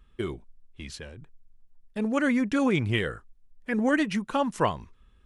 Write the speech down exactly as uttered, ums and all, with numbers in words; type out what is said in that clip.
"You," he said. "And what are you doing here? And where did you come from?"